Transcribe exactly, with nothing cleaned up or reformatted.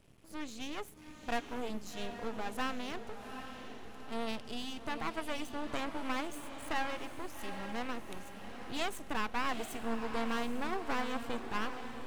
os dias para corrigir o vazamento é, e tentar fazer isso num tempo mais célere possível, né, Matheus? E esse trabalho, segundo o D E M A I, não vai afetar